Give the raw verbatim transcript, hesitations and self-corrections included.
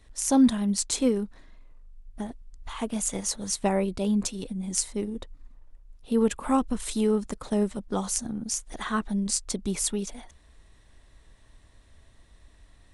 Sometimes, too, but Pegasus was very dainty in his food. He would crop a few of the clover blossoms that happened to be sweetest.